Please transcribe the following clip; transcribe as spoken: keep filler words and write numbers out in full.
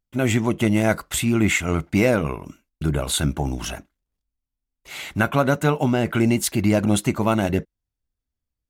Na životě nějak příliš lpěl, dodal jsem ponuře. Nakladatel o mé klinicky diagnostikované dep...